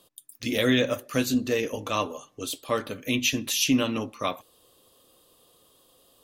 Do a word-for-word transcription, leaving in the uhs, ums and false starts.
The area of present-day Ogawa was part of ancient Shinano Province.